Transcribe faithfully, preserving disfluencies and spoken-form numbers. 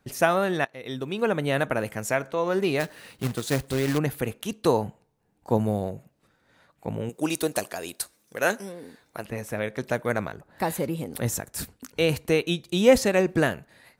el sábado, en la, el domingo en la mañana para descansar todo el día. Y entonces estoy el lunes fresquito, como, como un culito entalcadito, ¿verdad? Mm. Antes de saber que el talco era malo. Cancerígeno. Exacto. Este, y, y ese era el plan.